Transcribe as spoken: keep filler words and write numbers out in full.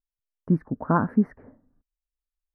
diskografisk